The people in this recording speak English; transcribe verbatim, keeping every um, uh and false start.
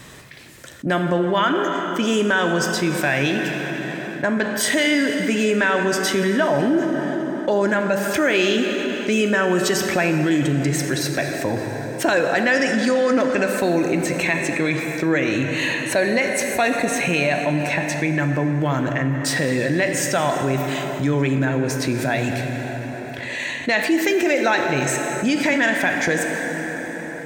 Number one, the email was too vague. Number two, the email was too long. Or number three, the email was just plain rude and disrespectful. So I know that you're not going to fall into category three. So let's focus here on category number one and two. And let's start with your email was too vague. Now, if you think of it like this, U K manufacturers